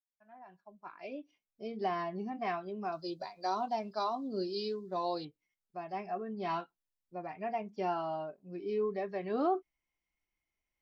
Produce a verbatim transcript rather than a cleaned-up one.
Tao nói là không phải là như thế nào, nhưng mà vì bạn đó đang có người yêu rồi và đang ở bên Nhật, và bạn đó đang chờ người yêu để về nước.